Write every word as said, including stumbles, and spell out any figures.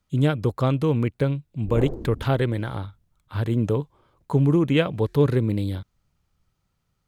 ᱤᱧᱟᱹᱜ ᱫᱳᱠᱟᱱ ᱫᱚ ᱢᱤᱫᱴᱟᱝ ᱵᱟᱹᱲᱤᱡ ᱴᱚᱴᱷᱟ ᱨᱮ ᱢᱮᱱᱟᱜᱼᱟ ᱟᱨ ᱤᱧ ᱫᱚ ᱠᱩᱢᱲᱩ ᱨᱮᱭᱟᱜ ᱵᱚᱛᱚᱨ ᱨᱮ ᱢᱤᱱᱟᱹᱧᱟ ᱾